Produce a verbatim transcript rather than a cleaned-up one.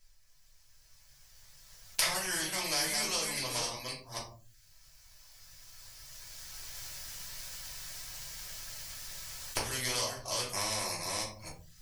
它是用来娱乐用的吗？我们啊。不是娱乐，啊啊啊！